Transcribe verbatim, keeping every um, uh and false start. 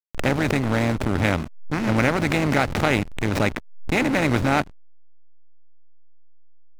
everything ran through him. Mm. And whenever the game got tight, it was like Andy Manning was not